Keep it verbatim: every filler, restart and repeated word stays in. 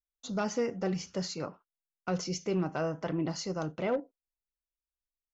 base de licitació, el sistema de determinació del preu,